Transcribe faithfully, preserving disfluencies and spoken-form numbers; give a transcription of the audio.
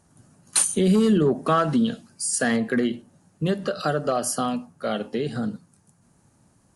ਇਹ ਲੋਕਾਂ ਦੀਆਂ ਸੈਂਕੜੇ ਨਿੱਤ ਅਰਦਾਸਾਂ ਕਰਦੇ ਹਨ